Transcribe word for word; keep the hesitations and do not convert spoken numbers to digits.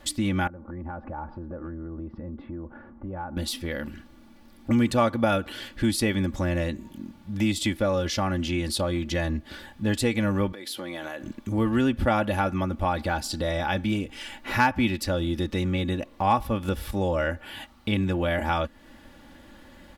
the amount of greenhouse gases that we release into the atmosphere. When we talk about who's saving the planet, these two fellows, Sean and G and Sayu Jen, they're taking a real big swing at it. We're really proud to have them on the podcast today. I'd be happy to tell you that they made it off of the floor in the warehouse.